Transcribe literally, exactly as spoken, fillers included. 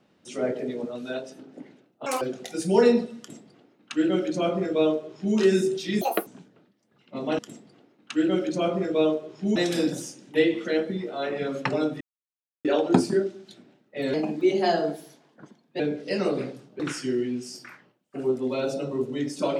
distract anyone on that. Uh, this morning, we're going to be talking about who is Jesus. Uh, my, we're going to be talking about who my name is Nate Crampy. I am one of the elders here. And, and we have been in a series for the last number of weeks talking